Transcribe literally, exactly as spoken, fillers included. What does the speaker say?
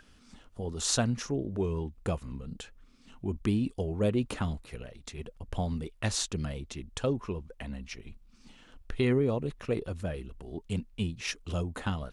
for the central world government would be already calculated upon the estimated total of energy periodically available in each locality.